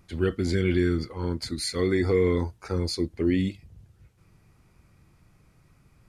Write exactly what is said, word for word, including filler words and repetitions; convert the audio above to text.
the representatives on to Solihull Council three.